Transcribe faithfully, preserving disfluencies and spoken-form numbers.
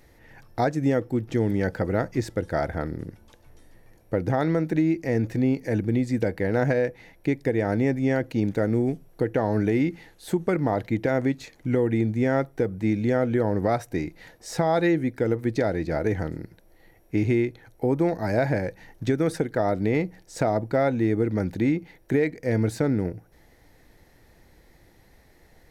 ਅੱਜ ਦੀਆਂ ਕੁਝ ਚੋਣਵੀਆਂ ਖਬਰਾਂ ਇਸ ਪ੍ਰਕਾਰ ਹਨ। ਪ੍ਰਧਾਨ ਮੰਤਰੀ ਐਂਥਨੀ ਐਲਬਨੀਜ਼ੀ ਦਾ ਕਹਿਣਾ ਹੈ ਕਿ ਕਰਿਆਨੇ ਦੀਆਂ ਕੀਮਤਾਂ ਨੂੰ ਘਟਾਉਣ ਲਈ ਸੁਪਰ ਮਾਰਕੀਟਾਂ ਵਿੱਚ ਲੋੜੀਂਦੀਆਂ ਤਬਦੀਲੀਆਂ ਲਿਆਉਣ ਵਾਸਤੇ ਸਾਰੇ ਵਿਕਲਪ ਵਿਚਾਰੇ ਜਾ ਰਹੇ ਹਨ। ਇਹ ਉਦੋਂ ਆਇਆ ਹੈ ਜਦੋਂ ਸਰਕਾਰ ਨੇ ਸਾਬਕਾ ਲੇਬਰ ਮੰਤਰੀ ਕ੍ਰੇਗ ਐਮਰਸਨ ਨੂੰ